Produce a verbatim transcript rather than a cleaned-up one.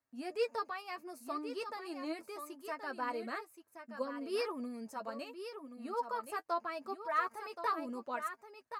यदि तपाईँ आफ्नो सङ्गीत अनि नृत्य शिक्षाका बारेमा गम्भीर हुनुहुन्छ भने यो कक्षा तपाईँको प्राथमिकता हुनुपर्छ।